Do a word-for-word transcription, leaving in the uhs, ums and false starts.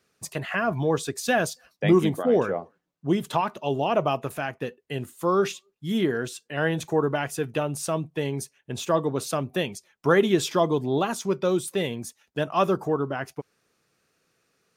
can have more success Thank moving you, forward. Shaw. We've talked a lot about the fact that in first years, Arians quarterbacks have done some things and struggled with some things. Brady has struggled less with those things than other quarterbacks.